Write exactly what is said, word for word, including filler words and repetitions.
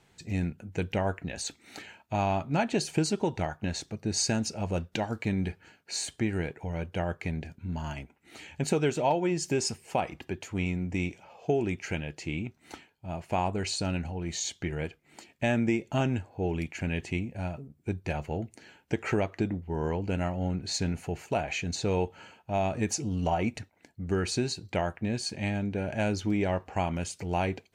in the darkness. Uh, not just physical darkness, but this sense of a darkened spirit or a darkened mind. And so there's always this fight between the Holy Trinity, uh, Father, Son, and Holy Spirit, and the unholy Trinity, uh, the devil, the corrupted world, and our own sinful flesh. And so uh, it's light versus darkness, and uh, as we are promised, light